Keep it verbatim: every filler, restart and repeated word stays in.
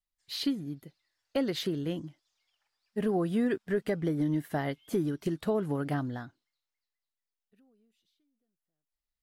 kid eller killing. Rådjur brukar bli ungefär tio till tolv år gamla.